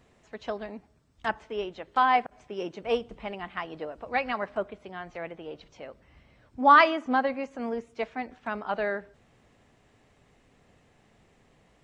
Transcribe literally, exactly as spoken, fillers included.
It's for children up to the age of five, up to the age of eight, depending on how you do it. But right now we're focusing on zero to the age of two. Why is Mother Goose on the Loose different from other